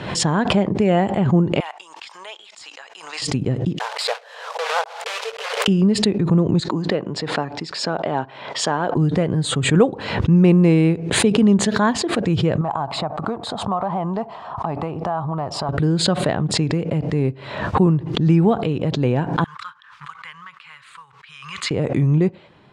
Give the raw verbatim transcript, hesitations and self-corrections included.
Sara kan, det er, at hun er en knæ til at investere i aktier. Hun har ikke en eneste økonomisk uddannelse faktisk, så er Sara uddannet sociolog, men øh, fik en interesse for det her med aktier, begyndte så småt at handle, og i dag der er hun altså blevet så færm til det, at øh, hun lever af at lære andre, hvordan man kan få penge til at yngle